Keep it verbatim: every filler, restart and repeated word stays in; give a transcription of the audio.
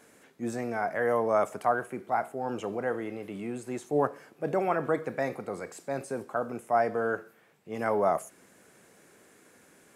using uh, aerial uh, photography platforms or whatever you need to use these for, but don't want to break the bank with those expensive carbon fiber, you know, uh,